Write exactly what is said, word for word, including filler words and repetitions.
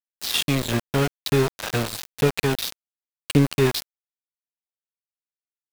She's referred to as thickest, pinkest,